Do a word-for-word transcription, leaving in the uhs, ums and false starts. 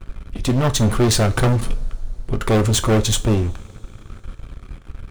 It did not increase our comfort, but gave us greater speed.